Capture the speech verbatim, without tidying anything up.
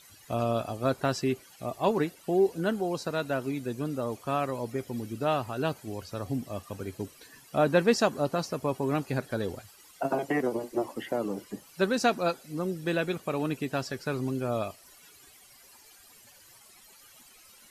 هغه تاسې اوري، خو نن به ورسره د هغوی د ژوند او کار او بیا په موجوده حالاتو ورسره هم خبرې کوو. درویش صاحب، تاسو ته په پروګرام کې هر کله وایي. ډېره مننه، خوشحاله اوسئ. درویش صاحب، زموږ بېلابېل خپرونې کې تاسو اکثر زموږ